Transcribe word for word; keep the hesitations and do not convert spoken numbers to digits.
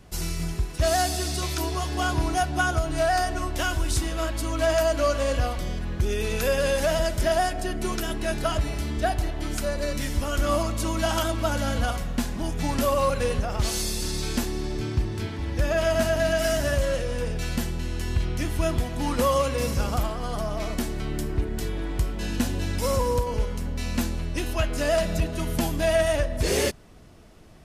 If we're dead to